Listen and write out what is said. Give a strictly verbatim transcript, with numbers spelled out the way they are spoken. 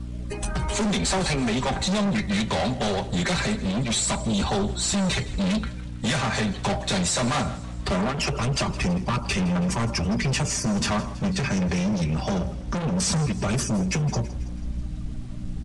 歡迎收聽美國之音粵語廣播，而家係五月十二號星期五，以下係國際新聞。台灣出版集團八旗文化總編輯副策，亦即係李延浩，今年三月底赴中國。